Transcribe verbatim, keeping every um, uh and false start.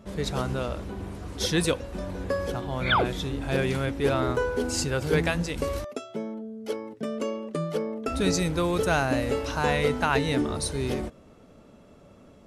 非常的持久，然后呢，还是还有因为碧浪洗得特别干净。最近都在拍大雁嘛，所以